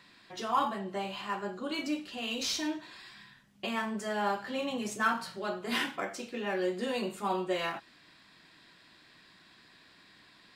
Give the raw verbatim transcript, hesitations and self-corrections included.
job and they have a good education, and uh, cleaning is not what they're particularly doing from their